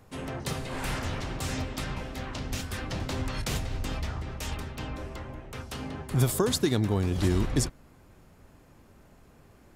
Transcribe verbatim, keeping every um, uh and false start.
The first thing I'm going to do is